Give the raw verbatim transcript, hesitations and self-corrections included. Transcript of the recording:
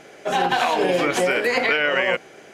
Oh, that's it. There we go.